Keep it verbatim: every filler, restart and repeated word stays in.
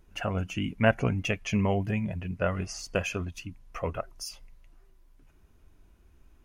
metallurgy, metal injection molding, and in various specialty products.